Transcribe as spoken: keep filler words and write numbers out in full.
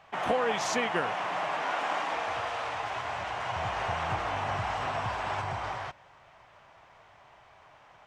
Corey Seager.